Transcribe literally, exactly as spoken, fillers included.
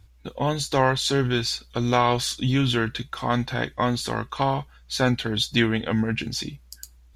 The OnStar service allows users to contact OnStar call centers during emergency.